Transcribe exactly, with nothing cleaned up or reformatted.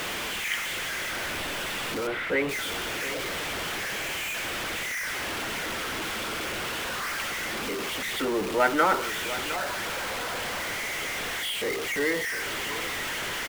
Nothing. It's still a blood knot. Straight through.